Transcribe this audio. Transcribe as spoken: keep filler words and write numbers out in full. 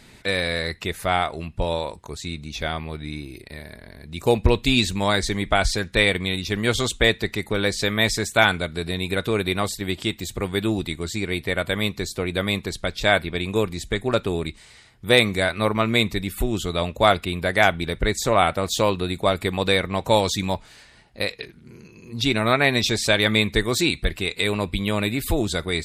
eh, che fa un po' così, diciamo, di, eh, di complottismo, eh, se mi passa il termine. Dice: il mio sospetto è che quell'esse emme esse standard denigratore dei nostri vecchietti sprovveduti, così reiteratamente e stolidamente spacciati per ingordi speculatori, venga normalmente diffuso da un qualche indagabile prezzolato al soldo di qualche moderno Cosimo. Eh, Gino, non è necessariamente così, perché è un'opinione diffusa questa.